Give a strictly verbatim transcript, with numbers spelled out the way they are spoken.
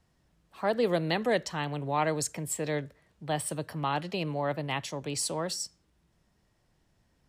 hardly remember a time when water was considered less of a commodity and more of a natural resource.